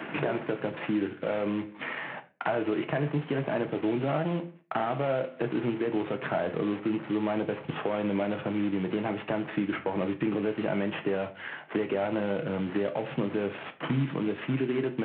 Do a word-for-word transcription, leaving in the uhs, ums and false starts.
ganz, ganz, ganz viel. Ähm, also ich kann jetzt nicht direkt eine Person sagen, aber es ist ein sehr großer Kreis. Also es sind so meine besten Freunde, meine Familie, mit denen habe ich ganz viel gesprochen. Also ich bin grundsätzlich ein Mensch, der sehr gerne ähm, sehr offen und sehr tief und sehr viel redet.